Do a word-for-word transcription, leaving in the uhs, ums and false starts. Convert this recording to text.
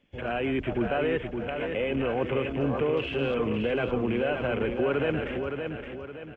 Hay dificultades en otros puntos de la comunidad. Recuerden, recuerden, recuerden.